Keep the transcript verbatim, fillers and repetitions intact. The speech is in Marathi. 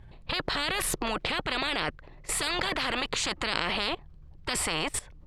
हे फारच मोठ्या प्रमाणात संघधार्मिक क्षेत्र आहे. तसेच